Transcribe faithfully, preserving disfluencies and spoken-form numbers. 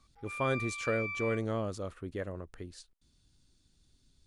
You'll find his trail joining ours after we get on a piece.